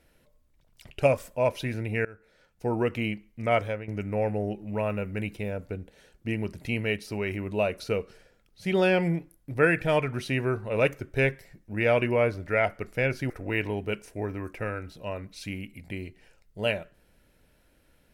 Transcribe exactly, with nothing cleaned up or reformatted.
tough offseason here for a rookie, not having the normal run of minicamp and being with the teammates the way he would like. So, CeeDee Lamb, very talented receiver. I like the pick, reality-wise, in the draft, but fantasy, we have to wait a little bit for the returns on CeeDee Lamb.